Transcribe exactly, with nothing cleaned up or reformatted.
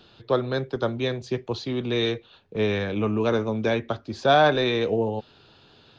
Actualmente también, si es posible, eh, los lugares donde hay pastizales o